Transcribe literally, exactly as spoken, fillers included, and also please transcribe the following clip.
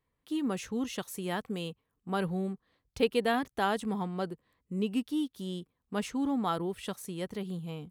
کی مشہور شخصیات میں مرحوم ٹھیکیدار تاج محمد نگکی کی مشہور و معروف شخصیت رہی ہیں ۔